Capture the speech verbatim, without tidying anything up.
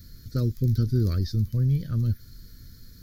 dal pwnta dy lais yn poeni am y